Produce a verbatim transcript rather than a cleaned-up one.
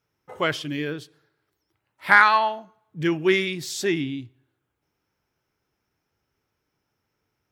The question is, how do we see